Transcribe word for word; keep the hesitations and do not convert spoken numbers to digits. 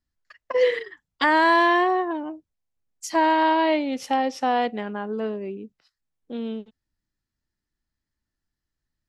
อ่าใช่ใช่ใช่แนวนั้นเลยอืม